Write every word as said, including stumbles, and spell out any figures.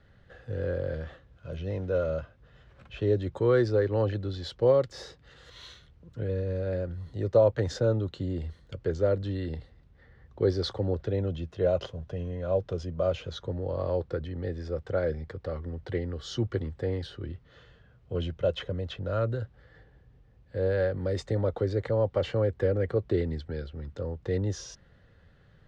é, agenda cheia de coisa e longe dos esportes. É, e eu estava pensando que, apesar de coisas como o treino de triatlon tem altas e baixas, como a alta de meses atrás, em que eu estava num treino super intenso e hoje praticamente nada, é, mas tem uma coisa que é uma paixão eterna, que é o tênis mesmo. Então o tênis